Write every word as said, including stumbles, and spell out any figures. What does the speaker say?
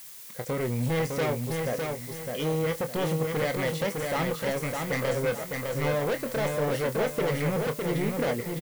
который нельзя упускать. И это тоже популярная часть самых разных систем развода. Но в этот раз уже брокеры немного переиграли.